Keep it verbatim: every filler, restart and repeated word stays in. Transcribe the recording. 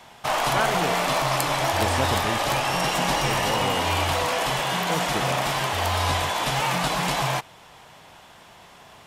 Batting it. The second baseman. Escobar.